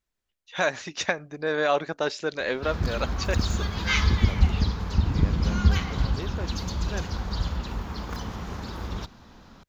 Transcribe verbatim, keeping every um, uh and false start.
Yani kendine ve arkadaşlarına evren mi yaratacaksın? Kardeşim, diğer evrenlerde değil de şimdi